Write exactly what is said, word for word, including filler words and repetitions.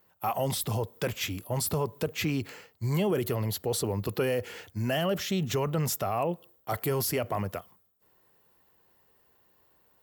A on z toho trčí. On z toho trčí neuveriteľným spôsobom. Toto je najlepší Jordan Staal, akého si ja pamätám.